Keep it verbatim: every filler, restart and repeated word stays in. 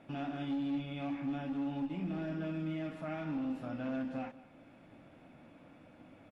أن يحمدوا بما لم يفعلوا فلا تحمدوا